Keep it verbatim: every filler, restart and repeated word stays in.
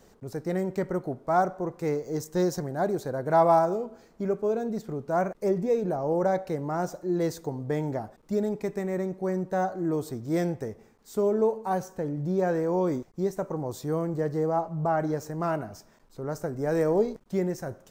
No se tienen que preocupar porque este seminario será grabado y lo podrán disfrutar el día y la hora que más les convenga. Tienen que tener en cuenta lo siguiente: solo hasta el día de hoy, y esta promoción ya lleva varias semanas, solo hasta el día de hoy, quienes adquieren